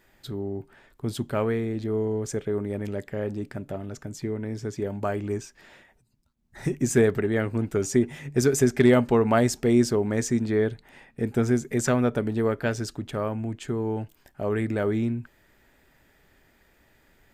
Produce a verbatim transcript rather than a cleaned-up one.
su, con su cabello, se reunían en la calle y cantaban las canciones, hacían bailes y se deprimían juntos, sí. Eso se escribían por MySpace o Messenger. Entonces esa onda también llegó acá, se escuchaba mucho Avril Lavigne.